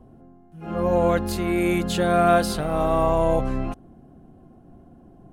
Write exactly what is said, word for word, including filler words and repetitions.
Lord, teach us how